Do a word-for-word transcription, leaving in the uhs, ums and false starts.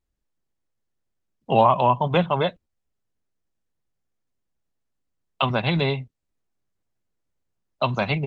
Ủa, ủa không biết không biết. Ông giải thích đi. Ông giải thích